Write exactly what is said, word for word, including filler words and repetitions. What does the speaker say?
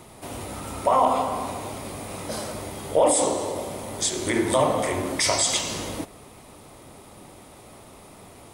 Power also will not bring trust.